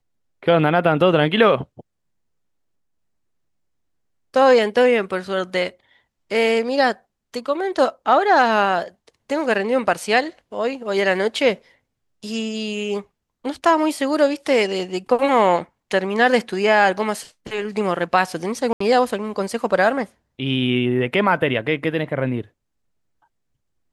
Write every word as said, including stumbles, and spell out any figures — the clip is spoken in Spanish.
¿Qué onda, Nathan? ¿Todo tranquilo? Todo bien, todo bien, por suerte. Eh, mira, te comento, ahora tengo que rendir un parcial hoy, hoy a la noche, y no estaba muy seguro, viste, de, de cómo terminar de estudiar, cómo hacer el último repaso. ¿Tenés alguna idea, vos, algún consejo para darme? ¿Y de qué materia? ¿Qué, qué tenés que rendir?